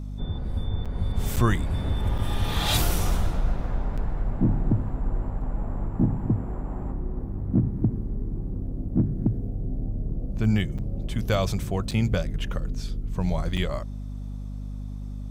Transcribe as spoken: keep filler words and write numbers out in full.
Free. The new two thousand fourteen baggage carts from Y V R.